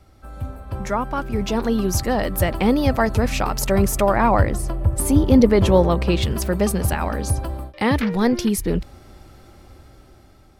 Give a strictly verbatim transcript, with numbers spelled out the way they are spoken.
Drop off your gently used goods at any of our thrift shops during store hours. See individual locations for business hours. Add one teaspoon